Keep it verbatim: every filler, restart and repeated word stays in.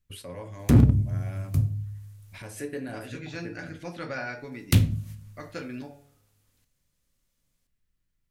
بصراحة ما حسيت ان لا، جاكي افلامه شان اخر بتبقى فتره بقى كوميدي اكتر من هو